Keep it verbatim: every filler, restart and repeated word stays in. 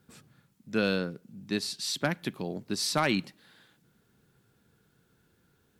the this spectacle, the sight